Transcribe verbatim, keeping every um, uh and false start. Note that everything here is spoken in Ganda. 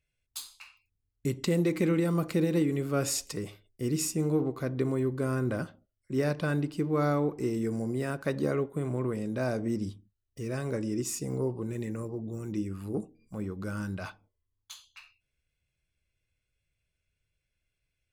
Ettendekero lya Makerere University erisinga obukadde mu Uganda lyatandikibwawo eyo mu myaka gya lukumi mu lwenda abiri era nga lye lisinga obunene n'obugundiivu mu Uganda.